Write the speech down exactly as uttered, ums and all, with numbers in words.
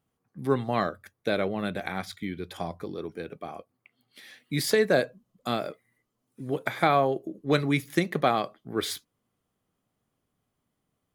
remark that I wanted to ask you to talk a little bit about. You say that uh, wh- how when we think about res-